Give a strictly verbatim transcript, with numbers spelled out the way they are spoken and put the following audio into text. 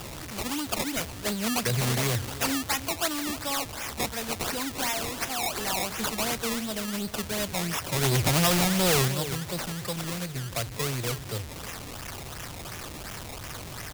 Tenemos un cambio del mundo que tendría. El impacto económico de proyección que ha hecho la Oficina de Turismo del municipio de Ponce. Ok, estamos hablando de uno punto cinco millones de impacto directo.